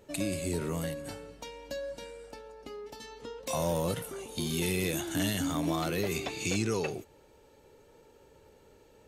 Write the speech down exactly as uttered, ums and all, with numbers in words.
की हीरोइन और ये हैं हमारे हीरो।